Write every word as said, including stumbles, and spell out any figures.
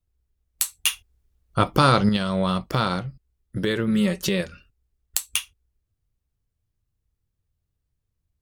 Apar nyawa apar bero mia achiel.